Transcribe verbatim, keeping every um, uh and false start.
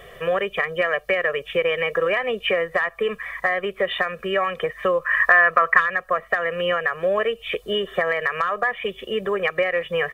Murić Anđele Perović, Irene Grujanić, zatim vice šampionke su Balkana postale Miona Murić i Helena Malbašić i Dunja Berežni